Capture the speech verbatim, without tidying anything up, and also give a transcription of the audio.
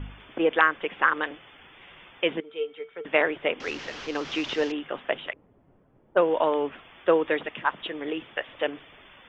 the Atlantic salmon is endangered for the very same reason, you know, due to illegal fishing. So although there's a catch and release system,